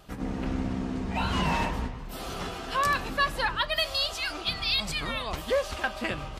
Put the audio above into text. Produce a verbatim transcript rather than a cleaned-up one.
Kara, Professor, I'm gonna need you in the engine room! Oh, yes, Captain!